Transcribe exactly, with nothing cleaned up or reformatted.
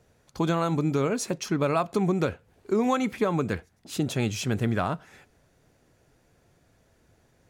도전하는 분들, 새 출발을 앞둔 분들, 응원이 필요한 분들 신청해 주시면 됩니다.